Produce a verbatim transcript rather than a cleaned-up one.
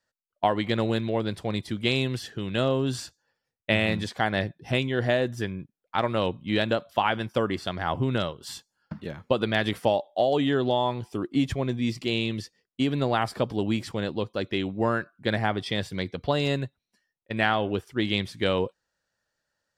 Are we going to win more than twenty-two games? Who knows? And mm-hmm. just kind of hang your heads and I don't know, you end up five and thirty somehow. Who knows? Yeah. But the Magic fought all year long through each one of these games, even the last couple of weeks when it looked like they weren't going to have a chance to make the play-in. And now with three games to go,